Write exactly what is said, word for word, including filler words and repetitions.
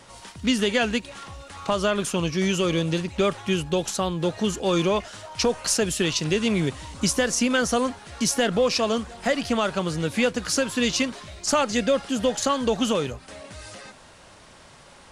Biz de geldik. Pazarlık sonucu yüz euro indirdik. dört yüz doksan dokuz euro. Çok kısa bir süre için. Dediğim gibi ister Siemens alın, ister Bosch alın. Her iki markamızın da fiyatı kısa bir süre için sadece dört yüz doksan dokuz euro.